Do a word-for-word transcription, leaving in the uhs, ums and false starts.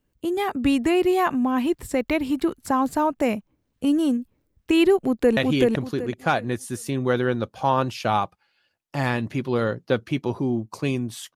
ᱤᱧᱟᱹᱜ ᱵᱤᱫᱟᱹᱭ ᱨᱮᱭᱟᱜ ᱢᱟᱹᱦᱤᱛ ᱥᱮᱴᱮᱨ ᱦᱤᱡᱩᱜ ᱥᱟᱶ ᱥᱟᱶᱛᱮ ᱤᱧᱤᱧ ᱛᱤᱨᱩᱵ ᱩᱛᱟᱹᱨ that he had completely cut, and it's the scene where they're in the pawn shop and people are the people who clean